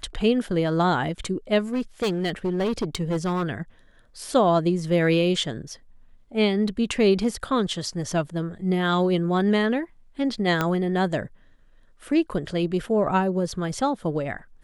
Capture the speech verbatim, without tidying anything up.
kept painfully alive to everything that related to his honor, saw these variations, and betrayed his consciousness of them now in one manner and now in another, frequently before I was myself aware,